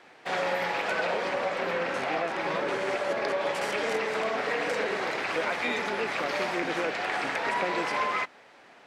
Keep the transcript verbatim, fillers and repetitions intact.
Aquí